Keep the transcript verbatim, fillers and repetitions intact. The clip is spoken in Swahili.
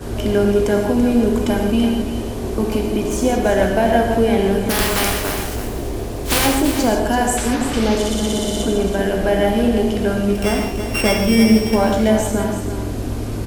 kilomita kumi nukta mbili ukipitia barabara kuu ya Northern. Kiasi cha kasi kinachotumika kwenye barabara hii ni kilomita sabini kwa kila saa.